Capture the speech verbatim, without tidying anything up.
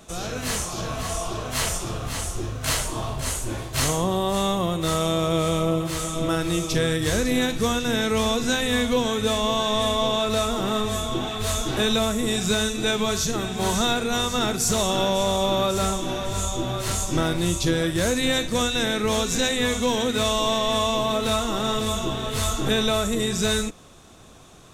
آنم منی که گریه کنه روزه گودالم، الهی زنده باشم محرم هر سالم. منی که گریه کنه روزه گودالم، الهی زنده